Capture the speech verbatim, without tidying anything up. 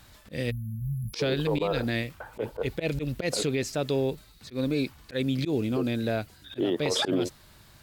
eh, cioè il Milan è, e perde un pezzo che è stato secondo me tra i migliori, no? Nel, sì, nella pessima